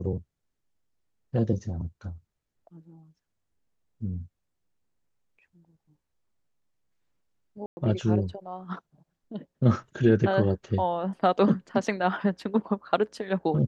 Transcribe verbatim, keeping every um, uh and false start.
앞으로 해야 되지 않을까. 맞아, 맞아. 음, 중국어. 뭐 미리 아주, 가르쳐놔. 그래야 될 것 나, 같아. 어, 나도 자식 낳으면 중국어 가르치려고